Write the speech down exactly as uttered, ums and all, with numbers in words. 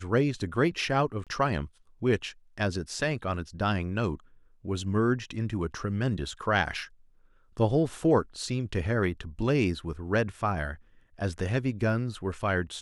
raised a great shout of triumph, which, as it sank on its dying note, was merged into a tremendous crash. The whole fort seemed to Harry to blaze with red fire, as the heavy guns were fired